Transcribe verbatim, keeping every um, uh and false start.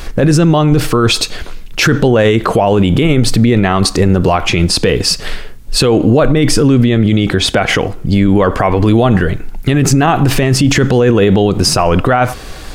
that is among the first triple A quality games to be announced in the blockchain space. So what makes Illuvium unique or special? You are probably wondering. And it's not the fancy triple A label with the solid graph.